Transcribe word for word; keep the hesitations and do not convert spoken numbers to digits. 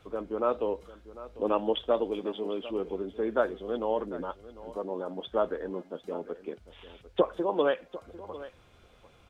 questo campionato non ha mostrato quelle che sono le sue potenzialità, che sono enormi, ma ancora non le ha mostrate e non sappiamo perché. Cioè, secondo me, secondo me